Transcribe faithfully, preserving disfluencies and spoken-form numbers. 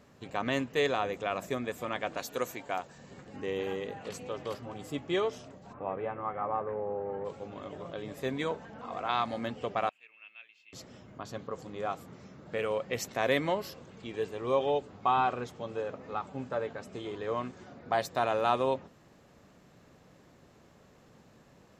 Lógicamente, la declaración de zona catastrófica de estos dos municipios. Todavía no ha acabado el incendio, habrá momento para hacer un análisis más en profundidad, pero estaremos y desde luego va a responder la Junta de Castilla y León, va a estar al lado